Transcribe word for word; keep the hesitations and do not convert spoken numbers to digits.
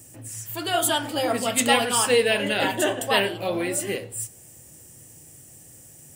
For those unclear of what's going on, you can never say that enough. That it always hits.